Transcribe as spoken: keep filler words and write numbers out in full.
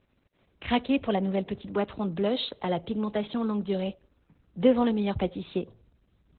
Craquez pour la nouvelle petite boîte ronde blush à la pigmentation longue durée. Devant le meilleur pâtissier.